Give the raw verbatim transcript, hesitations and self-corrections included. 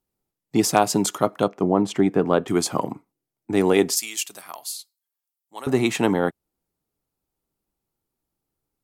The assassins crept up the one street that led to his home. They laid siege to the house. One of the Haitian Americans